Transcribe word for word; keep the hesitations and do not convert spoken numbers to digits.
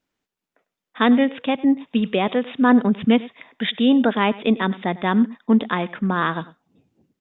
Handelsketten wie Bertelsmann und Smith bestehen bereits in Amsterdam und Alkmaar.